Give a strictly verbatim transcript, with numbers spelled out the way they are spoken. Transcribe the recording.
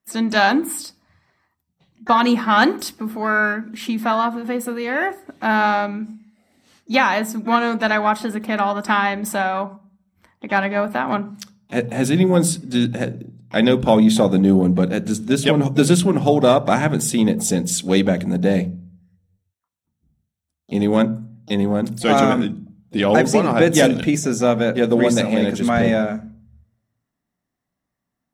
Kirsten Dunst, Bonnie Hunt before she fell off the face of the earth. Um, yeah, it's one that I watched as a kid all the time, so I got to go with that one. Has anyone's? I know, Paul, you saw the new one, but does this yep. one does this one hold up? I haven't seen it since way back in the day. Anyone? Anyone? Sorry, um, the, the old I've one. I've seen bits yeah, and pieces of it. Yeah, the one that Hannah just my. Uh,